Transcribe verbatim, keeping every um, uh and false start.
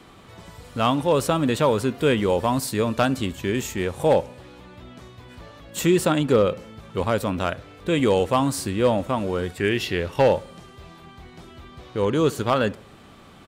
然后三枚的效果是对友方使用单体绝学后，驱散一个有害状态。对友方使用范围绝学后，有 百分之六十 的